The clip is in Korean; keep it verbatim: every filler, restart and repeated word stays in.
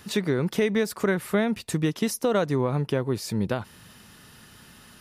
지금 케이비에스 쿨 에프엠 비투비의 키스 더 라디오와 함께하고 있습니다.